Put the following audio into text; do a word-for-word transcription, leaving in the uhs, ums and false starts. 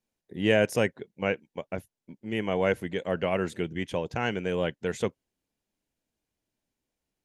Yeah, it's like my, my I, me and my wife, we get our daughters go to the beach all the time, and they like they're so